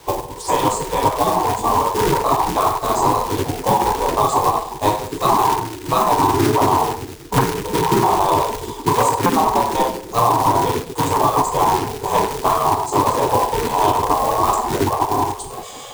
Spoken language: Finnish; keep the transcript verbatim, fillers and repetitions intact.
Se, jos se tehdään anteeksi, pyytää ja tasolla yli konkreettia tasolla, että vähän vähemmän hyvää on. Eli hyvää on. Mutta se pitää kaikkein raamalla, kun se varmasti on heittää sellaisia pohtimia, jotka on vasta mukaan.